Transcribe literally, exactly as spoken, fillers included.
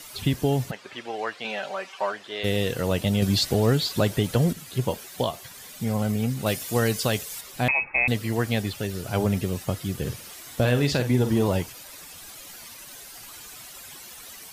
people, like the people working at like Target or like any of these stores, like they don't give a fuck. You know what I mean? Like where it's like, I, if you're working at these places, I wouldn't give a fuck either. But at least at B W, like,